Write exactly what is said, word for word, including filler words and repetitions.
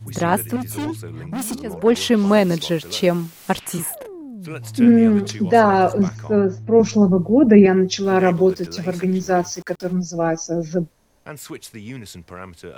Здравствуйте. Вы сейчас больше менеджер, чем артист. Да, с, с прошлого года я начала работать в организации, которая называется The